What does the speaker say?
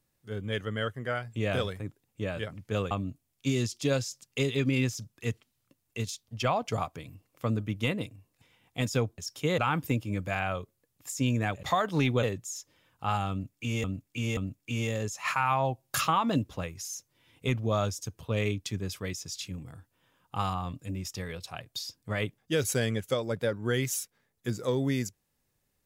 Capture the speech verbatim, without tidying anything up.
the Native American guy, yeah, Billy, think, yeah, yeah, Billy, um, is just. It, I mean, it's it, it's jaw dropping from the beginning, and so as a kid, I'm thinking about seeing that. Partly what it's um, in, in, is how commonplace it was to play to this racist humor um, and these stereotypes, right? Yeah, saying it felt like that race is always